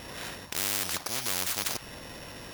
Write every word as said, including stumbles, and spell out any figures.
Du coup, bah, on se retrouve.